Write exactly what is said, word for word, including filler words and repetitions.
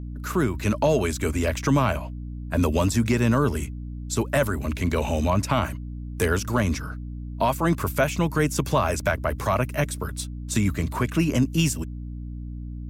Crew can always go the extra mile, and the ones who get in early so everyone can go home on time. There's Grainger, offering professional-grade supplies backed by product experts so you can quickly and easily...